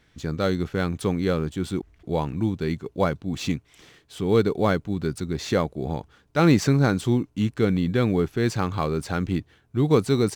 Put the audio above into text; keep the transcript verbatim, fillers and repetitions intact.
讲到一个非常重要的，就是网络的一个外部性。所谓的外部的这个效果，当你生产出一个你认为非常好的产品，如果这个